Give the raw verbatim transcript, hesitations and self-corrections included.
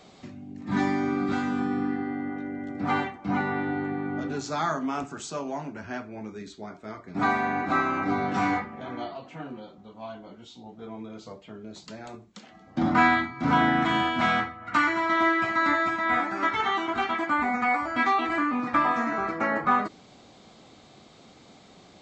A desire of mine for so long to have one of these White Falcons. And I'll turn the, the volume up just a little bit on this. I'll turn this down.